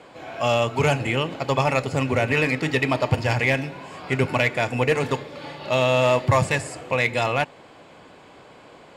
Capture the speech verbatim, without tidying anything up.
uh, gurandil atau bahkan ratusan gurandil yang itu jadi mata pencaharian hidup mereka. Kemudian untuk uh, proses pelegalan